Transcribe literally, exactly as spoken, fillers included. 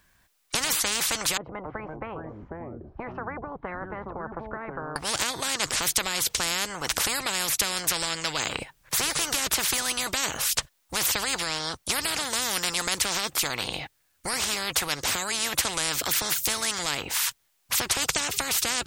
In a safe and judgment-free space, your cerebral therapist or prescriber will outline a customized plan with clear milestones along the way, so you can get to feeling your best. With Cerebral, you're not alone in your mental health journey. We're here to empower you to live a fulfilling life. So take that first step